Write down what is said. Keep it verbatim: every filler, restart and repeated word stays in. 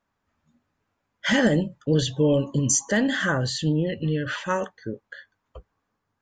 Helen was born in Stenhouse Muir near Falkirk.